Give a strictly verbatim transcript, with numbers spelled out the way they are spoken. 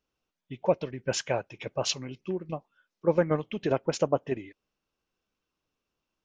I quattro ripescati che passano il turno provengono tutti da questa batteria.